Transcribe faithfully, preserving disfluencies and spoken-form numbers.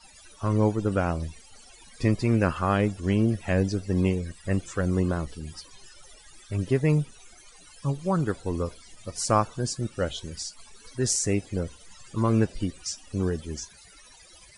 hung over the valley, tinting the high green heads of the near and friendly mountains, and giving a wonderful look of softness and freshness to this safe nook among the peaks and ridges.